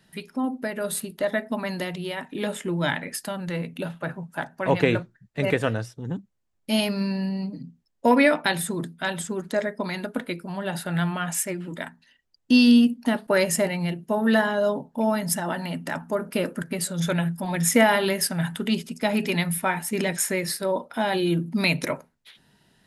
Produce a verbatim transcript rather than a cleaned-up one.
específico, pero sí te recomendaría los lugares donde los puedes buscar. Por Ok, ejemplo, ¿en qué zonas? Ujú. Em, obvio, al sur. Al sur te recomiendo porque es como la zona más segura. Y ta- puede ser en el Poblado o en Sabaneta. ¿Por qué? Porque son zonas comerciales, zonas turísticas y tienen fácil acceso al metro.